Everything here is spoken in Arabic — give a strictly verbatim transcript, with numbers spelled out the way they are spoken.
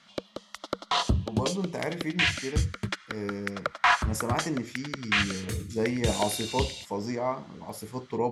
وبرضه انت عارف ايه المشكلة؟ آه، انا سمعت ان في زي عاصفات فظيعة، عاصفات تراب